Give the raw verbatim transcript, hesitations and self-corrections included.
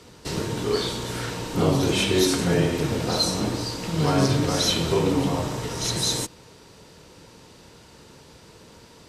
Nossa świecka i mając właśnie podobną.